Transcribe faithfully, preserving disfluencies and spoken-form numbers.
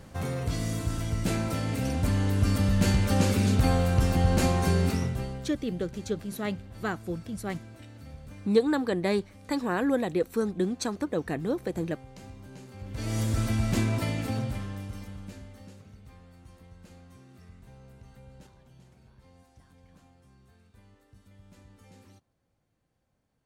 Chưa tìm được thị trường kinh doanh và vốn kinh doanh. Những năm gần đây, Thanh Hóa luôn là địa phương đứng trong top đầu cả nước về thành lập.